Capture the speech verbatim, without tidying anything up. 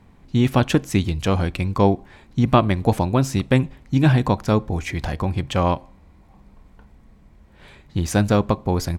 已發出自然災害警告，二百名國防軍士兵已經喺各州部署提供協助。而新州北部城